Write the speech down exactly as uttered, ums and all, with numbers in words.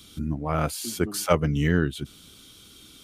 in the last six, seven years.